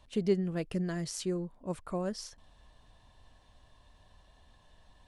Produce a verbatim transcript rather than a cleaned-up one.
She didn't recognize you, of course.